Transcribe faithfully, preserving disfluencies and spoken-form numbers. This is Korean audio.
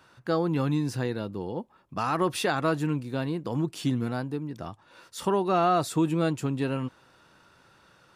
가까운 연인 사이라도 말없이 알아주는 기간이 너무 길면 안 됩니다. 서로가 소중한 존재라는